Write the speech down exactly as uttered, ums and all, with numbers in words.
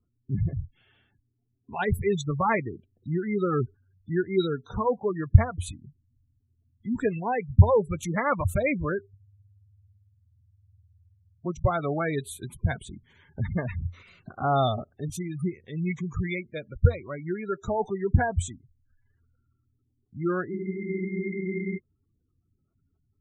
Life is divided. You're either you're either Coke or you're Pepsi. You can like both, but you have a favorite. Which, by the way, it's it's Pepsi. uh, and see, and you can create that debate, right? You're either Coke or you're Pepsi. You're e-